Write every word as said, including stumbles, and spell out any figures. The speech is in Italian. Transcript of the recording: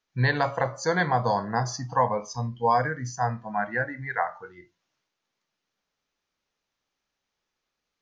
Nella frazione Madonna si trova il santuario di Santa Maria dei Miracoli.